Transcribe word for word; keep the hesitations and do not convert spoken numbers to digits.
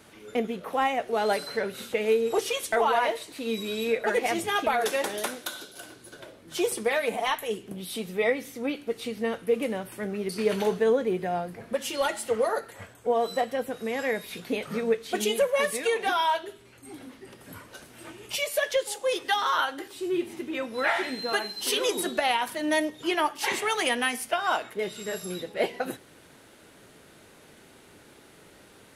and be quiet while I crochet. Well, she's or quiet. Watch T V or Look, have she's not barking. She's very happy. She's very sweet, but she's not big enough for me to be a mobility dog. But she likes to work. Well, that doesn't matter if she can't do what she but needs to do. But she's a rescue dog. She's such a sweet dog. She needs to be a working dog, But too. She needs a bath, and then, you know, she's really a nice dog. Yeah, she does need a bath.